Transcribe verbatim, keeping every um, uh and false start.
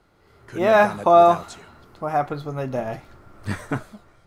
Couldn't yeah, have done it well, without you. That's what happens when they die.